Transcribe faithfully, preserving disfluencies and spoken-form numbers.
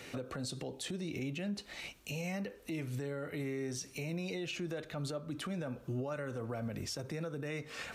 the principal to the agent, and if there is any issue that comes up between them, what are the remedies? At the end of the day,